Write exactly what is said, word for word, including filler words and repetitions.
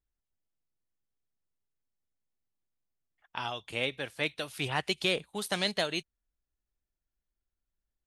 Ah, ok, perfecto. Fíjate que justamente ahorita